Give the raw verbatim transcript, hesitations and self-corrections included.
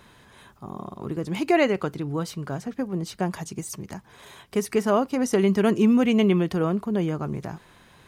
어, 우리가 좀 해결해야 될 것들이 무엇인가 살펴보는 시간 가지겠습니다. 계속해서 케이비에스 열린 토론 인물 있는 인물 토론 코너 이어갑니다.